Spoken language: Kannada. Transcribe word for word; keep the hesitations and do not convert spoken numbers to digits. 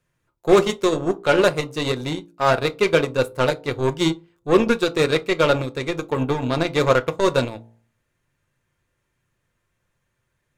ಕೋಹಿತೋವು ಕಳ್ಳ ಹೆಜ್ಜೆಯಲ್ಲಿ ಆ ರೆಕ್ಕೆಗಳಿದ್ದ ಸ್ಥಳಕ್ಕೆ ಹೋಗಿ ಒಂದು ಜೊತೆ ರೆಕ್ಕೆಗಳನ್ನು ತೆಗೆದುಕೊಂಡು ಮನೆಗೆ ಹೊರಟು ಹೋದನು.